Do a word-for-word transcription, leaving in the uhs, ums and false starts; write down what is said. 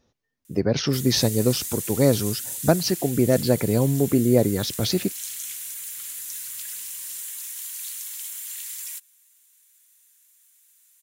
Diversos dissenyadors portuguesos van ser convidats a crear un mobiliari específic